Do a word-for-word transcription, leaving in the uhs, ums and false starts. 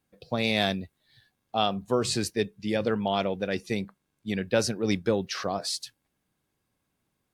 plan um, versus the the other model that I think, you know, doesn't really build trust.